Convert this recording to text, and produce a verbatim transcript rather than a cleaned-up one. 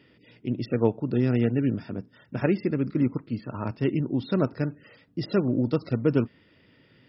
in isagoo ku dayanaya Nabi Maxamed naxariistii nabadgelyo korkiisa ahaatee in uu sanadkan isagu uu dadka bedel